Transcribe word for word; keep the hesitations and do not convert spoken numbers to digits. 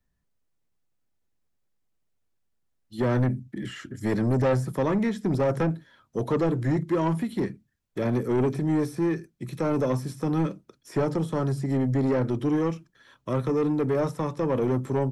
Yani şu- verimli dersi falan geçtim. Zaten o kadar büyük bir amfi ki. Yani öğretim üyesi, iki tane de asistanı tiyatro sahnesi gibi bir yerde duruyor. Arkalarında beyaz tahta var. Öyle prom